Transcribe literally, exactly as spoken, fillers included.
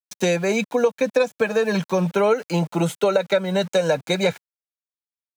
Este vehículo que tras perder el control incrustó la camioneta en la que viajaba